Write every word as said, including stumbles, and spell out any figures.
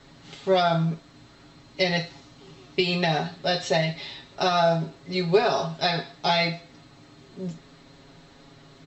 from anathema, let's say, um, you will. I, I